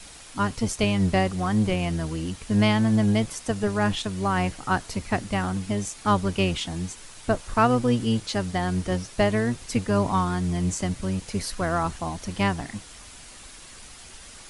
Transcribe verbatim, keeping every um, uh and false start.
ought to stay in bed one day in the week. The man in the midst of the rush of life ought to cut down his obligations, but probably each of them does better to go on than simply to swear off altogether.